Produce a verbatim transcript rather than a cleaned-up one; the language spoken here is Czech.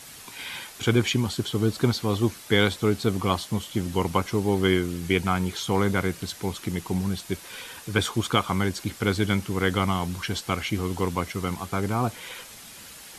Především asi v Sovětském svazu, v perestrojce, v glasnosti, v Gorbačovovi, v jednáních solidarity s polskými komunisty, ve schůzkách amerických prezidentů Reagana a Bushe staršího s Gorbačovem a tak dále.